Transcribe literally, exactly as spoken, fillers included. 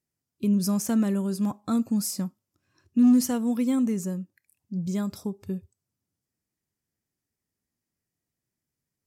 Et nous en sommes malheureusement inconscients. Nous ne savons rien des hommes, bien trop peu.